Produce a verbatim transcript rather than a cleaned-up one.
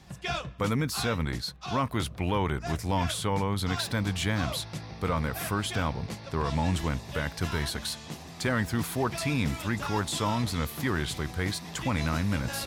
By the mid seventies, rock was bloated with long solos and extended jams. But on their first album, the Ramones went back to basics, tearing through fourteen three-chord songs in a furiously paced twenty-nine minutes.